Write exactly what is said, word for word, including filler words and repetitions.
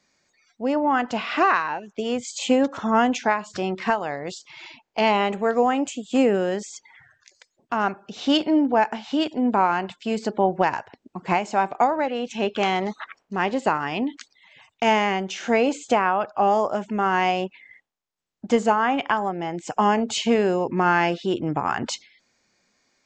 we want to have these two contrasting colors, and we're going to use um, heat and heat and bond fusible web. Okay, so I've already taken my design and traced out all of my design elements onto my heat and bond.